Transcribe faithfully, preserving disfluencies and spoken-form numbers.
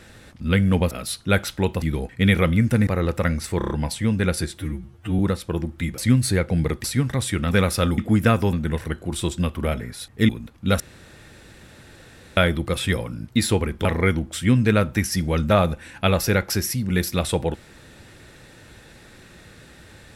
La innovación, la explotación en herramienta para la transformación de las estructuras productivas se ha convertido en racional de la salud y cuidado de los recursos naturales, el, la, la educación y sobre todo la reducción de la desigualdad al hacer accesibles las oportunidades